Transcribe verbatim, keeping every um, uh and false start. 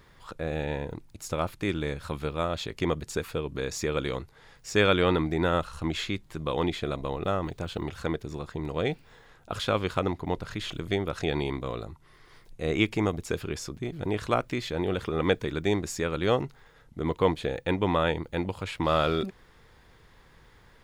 הצטרפתי לחברה שהקימה בית ספר בסיירה ליון. סיירה ליון, המדינה החמישית בעוני שלה בעולם, הייתה שם מלחמת אזרחים נוראי. עכשיו אחד המקומות הכי שלווים והכי עניים בעולם. היא הקימה בית ספר יסודי, ואני החלטתי שאני הולך ללמד את הילדים בסיירה ליון, במקום שאין בו מים, אין בו חשמל.